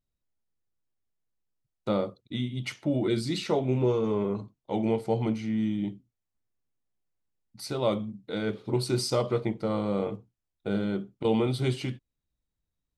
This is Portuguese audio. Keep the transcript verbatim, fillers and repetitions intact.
Tá. E, e, tipo, existe alguma, alguma forma de, sei lá, é, processar para tentar, é, pelo menos restituir.